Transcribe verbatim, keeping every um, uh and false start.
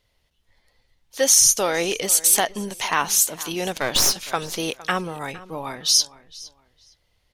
This story is set in the past of the universe from the Amorite Wars.